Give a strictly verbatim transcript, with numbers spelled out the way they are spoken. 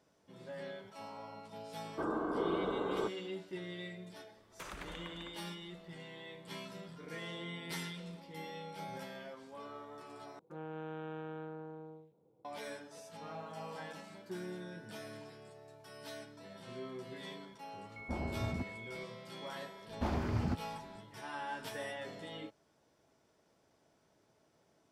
Eating, sleeping, drinking their wine. And smiling tonight. Blue, green, yellow, white. We had their big